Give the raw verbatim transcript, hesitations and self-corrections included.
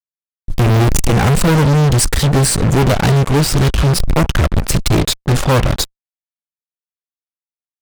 Gemäß den Anforderungen des Krieges wurde eine größere Transportkapazität gefordert.